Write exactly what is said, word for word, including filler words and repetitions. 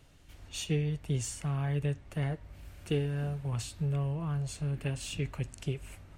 She decided that there was no answer that she could give.